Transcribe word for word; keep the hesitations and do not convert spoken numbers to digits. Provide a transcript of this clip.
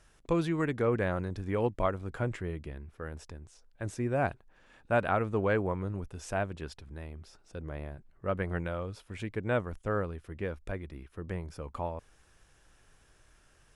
Suppose you were to go down into the old part of the country again, for instance, and see that. That out-of-the-way woman with the savagest of names, said my aunt, rubbing her nose, for she could never thoroughly forgive Peggotty for being so called.